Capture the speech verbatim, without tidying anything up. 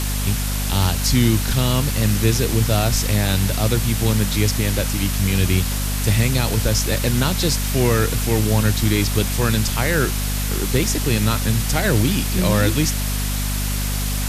uh, to come and visit with us and other people in the G S P N dot T V community, to hang out with us, and not just for for one or two days, but for an entire, basically an entire week, mm-hmm. or at least